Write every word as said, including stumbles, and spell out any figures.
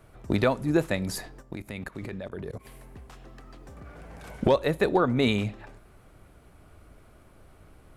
We don't do the things we think we could never do. Well, if it were me,